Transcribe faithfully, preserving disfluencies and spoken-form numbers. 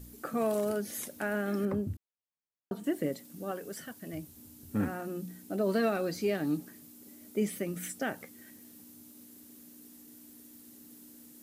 because um, I was vivid while it was happening. Hmm. Um, and although I was young, these things stuck.